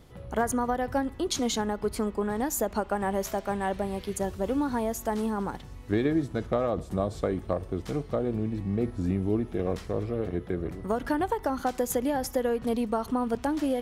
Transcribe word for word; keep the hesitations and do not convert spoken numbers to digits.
Ռազմավարական ինչ նշանակություն կունենա սեփական արհեստական արբանյակի ձեռքբերումը Հայաստանի համար։ Վերևից նկարած նասայի քարտեզներով կարելի է նույնիսկ մեկ զինվորի տեղաշարժը հետևելու։ Որքանով է կանխատեսելի աստերոիդների բախման վտանգը